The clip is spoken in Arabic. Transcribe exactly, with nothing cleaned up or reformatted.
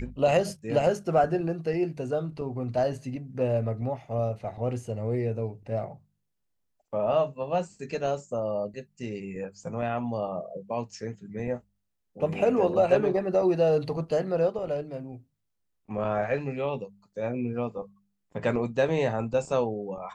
لاحظت دي لاحظت بعدين ان انت ايه التزمت وكنت عايز تجيب مجموع في حوار الثانوية ده وبتاع. فاه فبس كده يا اسطى، جبت في ثانوية عامة أربعة وتسعين في المية، طب حلو وكان والله، حلو قدامي. جامد قوي ده. انت كنت علم رياضة ولا علم علوم؟ مع علم رياضة، كنت علم رياضة، فكان قدامي هندسة